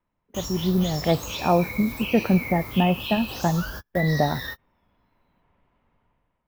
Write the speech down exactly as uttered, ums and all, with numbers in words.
der Tribüne rechts außen ist der Konzertmeister Franz Benda.